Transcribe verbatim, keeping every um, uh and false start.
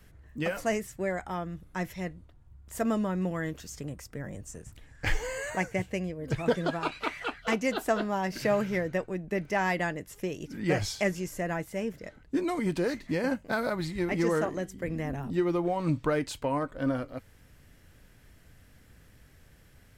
yeah. a place where um, I've had some of my more interesting experiences, like that thing you were talking about. I did some uh, show here that would that died on its feet. Yes, but as you said, I saved it. You know, you did. Yeah, I, I was. You, I you just were, thought, let's bring that up. You were the one bright spark in a. a